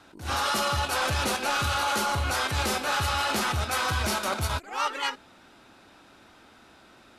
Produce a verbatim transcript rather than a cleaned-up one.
Program